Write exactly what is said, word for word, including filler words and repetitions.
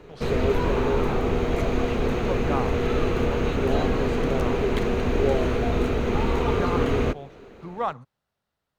Who run